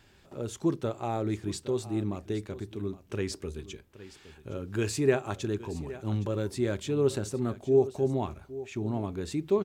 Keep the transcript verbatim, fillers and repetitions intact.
scurtă a lui Hristos din Matei, capitolul treisprezece. Găsirea acelei comori. Împărăția celor se aseamănă cu o comoară și un om a găsit-o